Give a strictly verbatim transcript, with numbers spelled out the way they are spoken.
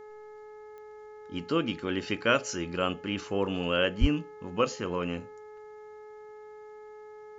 Итоги квалификации Гран-при Формулы один в Барселоне.